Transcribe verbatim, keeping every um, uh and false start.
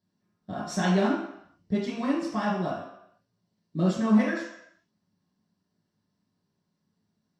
Uh, Cy Young, pitching wins, five eleven. Most no-hitters,